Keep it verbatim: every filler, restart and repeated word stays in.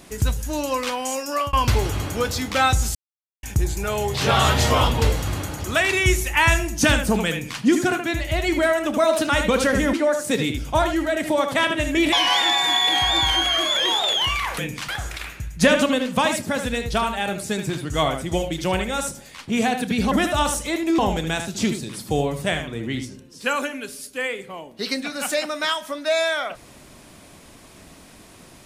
It's a full-on rumble. What you about to see is no John Trumbull. Ladies and gentlemen, you could have been anywhere in the world tonight, but you're here in New York City. Are you ready for a cabinet meeting? Gentlemen, Vice President John Adams sends his regards. He won't be joining us. He had to be home with us in New Home in Massachusetts for family reasons. Tell him to stay home. He can do the same amount from there.